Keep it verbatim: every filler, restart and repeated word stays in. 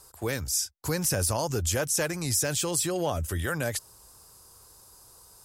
Quince. Quince has all the jet-setting essentials you'll want for your next...